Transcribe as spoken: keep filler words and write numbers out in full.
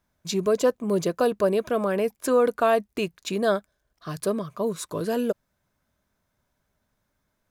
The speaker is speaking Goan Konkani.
जी बचत म्हजे कल्पनेप्रमाणें चड काळ तिगची ना हाचो म्हाका हुसको जाल्लो.